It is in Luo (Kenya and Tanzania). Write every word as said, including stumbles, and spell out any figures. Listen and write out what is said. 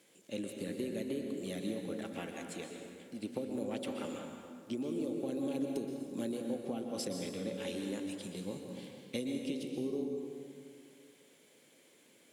Eluf piero adek gadek mia ariyo kod apar gachiel. Ripot no wacho kama: gimomiyo kwan mar dhok mane okwal osemedore ahinya e kindego en nikech oro